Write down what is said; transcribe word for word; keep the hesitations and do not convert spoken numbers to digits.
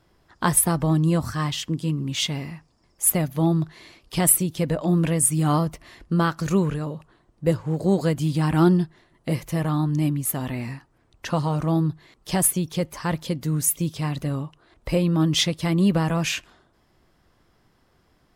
عصبانی و خشمگین میشه. سوم، کسی که به عمر زیاد مغرور و به حقوق دیگران احترام نمیذاره. چهارم، کسی که ترک دوستی کرده و پیمان شکنی براش